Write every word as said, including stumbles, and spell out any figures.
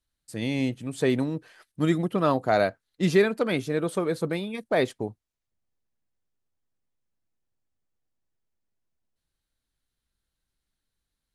Sente, não sei, não, não ligo muito não, cara. E gênero também, gênero eu sou, eu sou bem eclético.